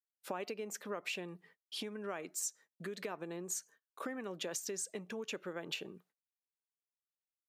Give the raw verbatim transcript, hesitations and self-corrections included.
fight against corruption, human rights, good governance, criminal justice, and torture prevention.